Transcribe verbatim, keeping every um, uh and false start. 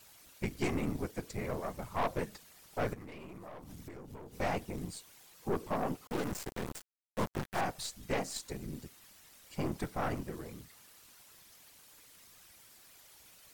beginning with the tale of a hobbit by the name of Bilbo Baggins, who upon coincidence, or perhaps destined, came to find the ring.